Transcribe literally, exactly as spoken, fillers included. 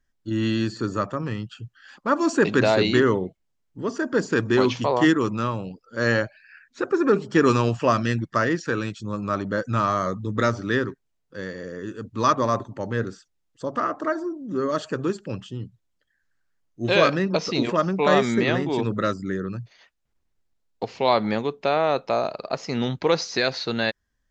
Isso, exatamente. Mas você E daí, percebeu, você percebeu pode que, falar. queira ou não, é, você percebeu que, queira ou não, o Flamengo está excelente no, na, liber- na- no brasileiro, é, lado a lado com o Palmeiras? Só tá atrás, eu acho que é dois pontinhos. O É, Flamengo, o assim, o Flamengo tá excelente no Flamengo, brasileiro, né? o Flamengo tá, tá, assim, num processo, né?